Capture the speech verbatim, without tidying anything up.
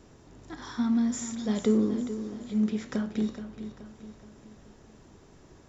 Hummus, laddu, and beef galbi.